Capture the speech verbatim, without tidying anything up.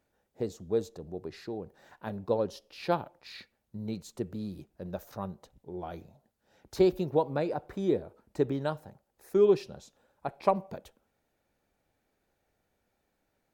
His wisdom will be shown. And God's church needs to be in the front line, taking what might appear to be nothing, foolishness, a trumpet,